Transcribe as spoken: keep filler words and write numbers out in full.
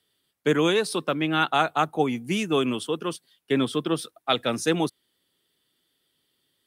Pero eso también ha, ha, ha cohibido en nosotros que nosotros alcancemos